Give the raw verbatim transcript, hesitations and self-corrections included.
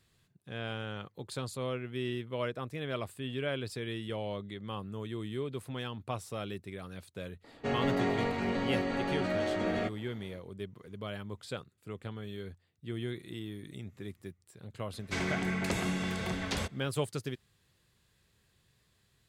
Eh, och sen så har vi varit, antingen är vi alla fyra eller så är det jag, Manne och Jojo. Då får man ju anpassa lite grann efter. Manne tycker det är jättekul kanske när Jojo är med och det, det bara är en vuxen. För då kan man ju, Jojo är ju inte riktigt, han klarar sig inte själv. Men så oftast är vi